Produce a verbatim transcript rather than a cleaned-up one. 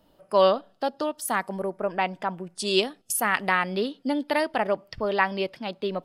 កុលទទួលផ្សារគម្រោងព្រំដែនកម្ពុជាផ្សារដាននេះនឹងត្រូវប្រារព្ធធ្វើឡើងនាថ្ងៃទី